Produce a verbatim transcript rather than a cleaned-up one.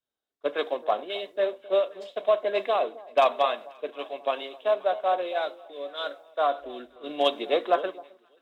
către companie este că nu se poate legal da bani către companie, chiar dacă are ea acționar statul în mod direct, la fel